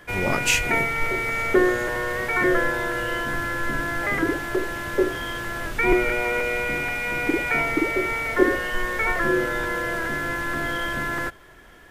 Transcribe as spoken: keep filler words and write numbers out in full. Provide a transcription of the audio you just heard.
Watch you.